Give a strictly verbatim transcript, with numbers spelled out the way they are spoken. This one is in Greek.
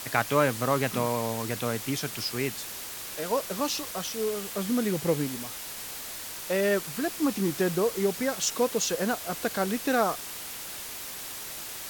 εκατό ευρώ για το, για το ετήσιο του Switch. Εγώ, εγώ σου, ας, ας δούμε λίγο προβλήμα. Ε, βλέπουμε την Nintendo η οποία σκότωσε ένα από τα καλύτερα